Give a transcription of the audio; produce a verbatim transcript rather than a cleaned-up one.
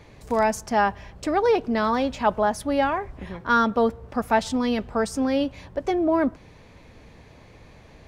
For us to, to really acknowledge how blessed we are, mm-hmm. um, both professionally and personally, but then more